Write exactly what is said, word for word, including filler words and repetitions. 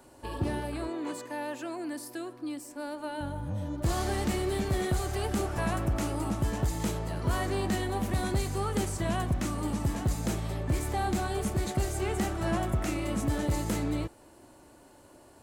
Я йому скажу наступні слова: поведи мене у тиху хатку, давай війдемо в хронику десятку, діставай з книжки всі закладки, я знаю ти мій.